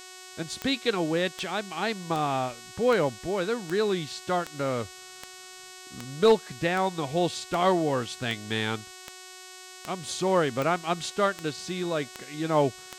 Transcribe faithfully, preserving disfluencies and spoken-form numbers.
And speaking of which, I'm, I'm, uh, boy, oh boy, they're really starting to milk down the whole Star Wars thing, man. I'm sorry, but I'm, I'm starting to see, like, you know,